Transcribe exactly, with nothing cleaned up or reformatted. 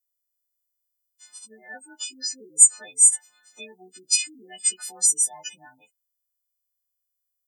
Wherever Q three is placed, there will be two electric forces acting on it.